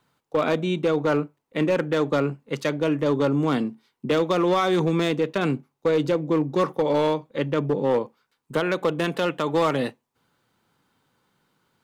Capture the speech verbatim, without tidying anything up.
ko adi dewgal e nder dewgal e caggal dewgal mumen. Dewgal wawi humede tan ko e jabgol gorko o e debbo o. Galle ko dental tagore.